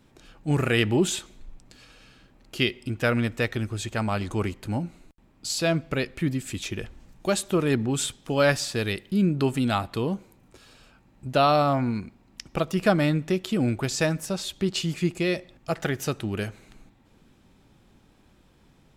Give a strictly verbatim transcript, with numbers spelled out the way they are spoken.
un rebus, che in termine tecnico si chiama algoritmo, sempre più difficile. Questo rebus può essere indovinato da praticamente chiunque senza specifiche attrezzature.